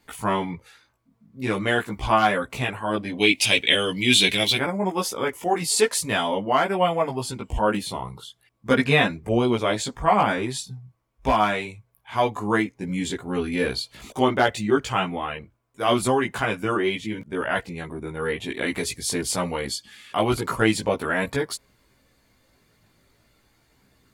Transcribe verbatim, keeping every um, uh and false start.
from, you know, American Pie or Can't Hardly Wait type era music. And I was like, I don't want to listen, like forty-six now. Why do I want to listen to party songs? But again, boy, was I surprised by how great the music really is. Going back to your timeline, I was already kind of their age, even they were acting younger than their age, I guess you could say in some ways. I wasn't crazy about their antics.